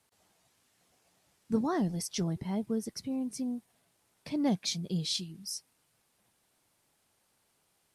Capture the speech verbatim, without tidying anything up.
The wireless joypad was experiencing connection issues.